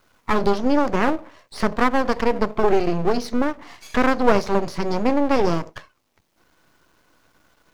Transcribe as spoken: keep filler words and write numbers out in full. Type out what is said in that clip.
El dos mil deu s'aprova el decret de plurilingüisme que redueix l'ensenyament en gallec.